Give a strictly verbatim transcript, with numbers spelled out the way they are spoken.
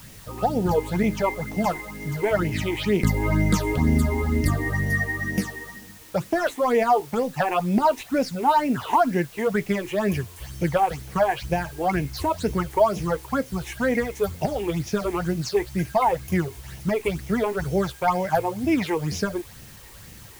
The pole ropes at each upper corner very chic. The first Royale built had a monstrous nine hundred cubic inch engine. The Gotti crashed that one, and subsequent cars were equipped with straight eights of only seven hundred sixty-five cubes, making three hundred horsepower at a leisurely seven.